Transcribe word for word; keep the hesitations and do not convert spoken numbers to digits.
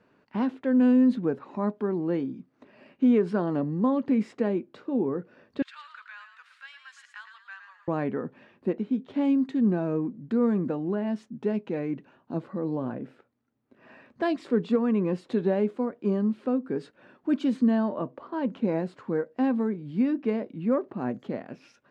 Afternoons with Harper Lee. He is on a multi-state tour to talk about the famous Alabama writer that he came to know during the last decade of her life. Thanks for joining us today for In Focus, which is now a podcast wherever you get your podcasts.